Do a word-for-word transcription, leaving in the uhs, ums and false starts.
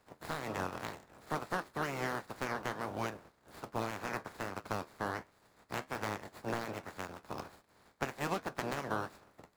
Kind of. For the first three years, the federal government would supply one hundred percent of the cost for it. After that, it's ninety percent of the cost. But if you look at the numbers,